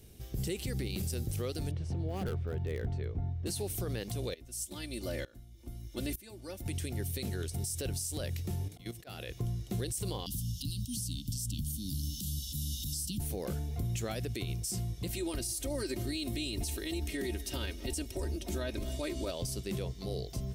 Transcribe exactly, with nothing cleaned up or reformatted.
Take your beans and throw them into some water for a day or two. This will ferment away the slimy layer. When they feel rough between your fingers instead of slick, you've got it. Rinse them off and then proceed to step four. Step four. Dry the beans. If you want to store the green beans for any period of time, it's important to dry them quite well so they don't mold.